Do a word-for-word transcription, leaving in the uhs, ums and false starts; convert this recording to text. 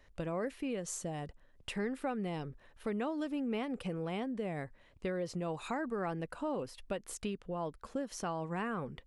But Orpheus said, "Turn from them, for no living man can land there. There is no harbor on the coast, but steep-walled cliffs all round."